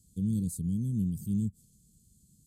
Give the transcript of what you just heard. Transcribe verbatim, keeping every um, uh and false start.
tema de la semana, me imagino